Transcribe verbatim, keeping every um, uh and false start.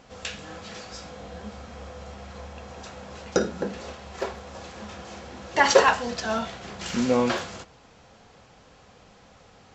That's tap water. No.